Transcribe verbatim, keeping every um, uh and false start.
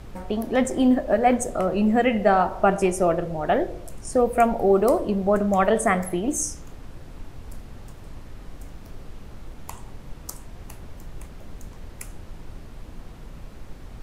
Let's in, uh, let's uh, inherit the purchase order model. So from Odoo, import models and fields.